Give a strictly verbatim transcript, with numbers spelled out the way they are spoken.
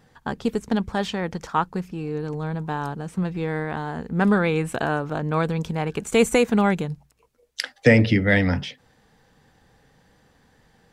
Uh, Keith, it's been a pleasure to talk with you, to learn about uh, some of your uh, memories of uh, Northern Connecticut. Stay safe in Oregon. Thank you very much.